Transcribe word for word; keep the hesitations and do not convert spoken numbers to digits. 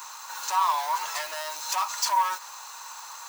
down, and then duck toward